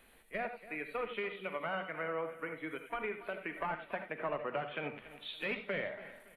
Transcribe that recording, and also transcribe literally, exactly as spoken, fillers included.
Yes, the Association of American Railroads brings you the twentieth Century Fox Technicolor production, State Fair.